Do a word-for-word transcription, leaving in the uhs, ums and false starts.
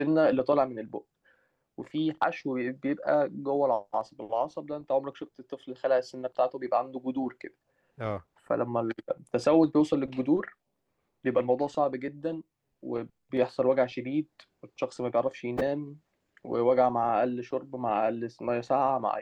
السنه اللي طالع من البق، وفي حشو بيبقى جوه العصب. العصب ده انت عمرك شفت الطفل خلع السنه بتاعته بيبقى عنده جذور كده. اه فلما التسوس بيوصل للجذور بيبقى الموضوع صعب جدا، وبيحصل وجع شديد، والشخص ما بيعرفش ينام، ووجع مع اقل شرب، مع اقل ميه ساقعه، مع